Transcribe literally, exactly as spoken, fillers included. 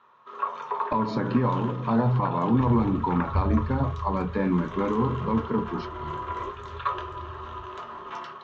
El sequiol agafava una blancor metàl·lica a la tènue claror del crepuscle.